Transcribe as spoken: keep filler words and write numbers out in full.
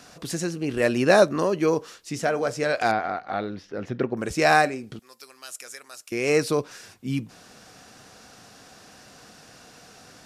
pues esa es mi realidad, ¿no? Yo si salgo así a, a, a, al, al centro comercial y pues no tengo más que hacer más que eso y